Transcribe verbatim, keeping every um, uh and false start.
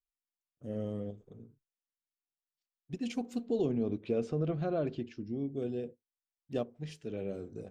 Ee, Bir de çok futbol oynuyorduk ya. Sanırım her erkek çocuğu böyle yapmıştır herhalde.